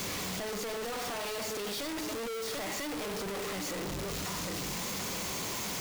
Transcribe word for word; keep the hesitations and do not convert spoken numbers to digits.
Alexandra Fire Station, Lewis Crescent and Bedok Crescent.